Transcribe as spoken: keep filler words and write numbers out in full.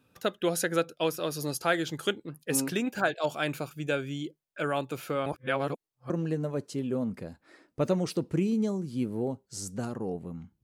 habe, du hast ja gesagt, aus, aus nostalgischen Gründen. Es mhm. klingt halt auch einfach wieder wie Around the Fern. Кормленного теленка, потому что принял его здоровым.